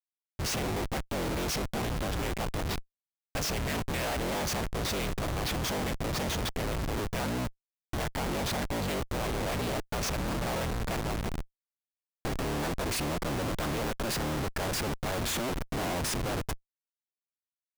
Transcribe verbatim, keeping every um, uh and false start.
Se impactó en Lexington en dos mil catorce. La señal de Arias posee información sobre procesos que lo involucran, ya que los años de ayudaría a ser nombrado en un cargo. El tribunal parisino condenó también a tres años de cárcel a Ursula Siebert.